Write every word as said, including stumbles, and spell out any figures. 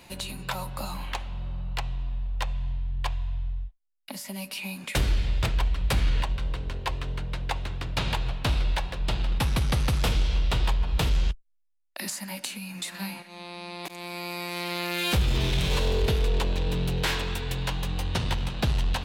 Virgin Coco. It's an exchange. It's an exchange, right?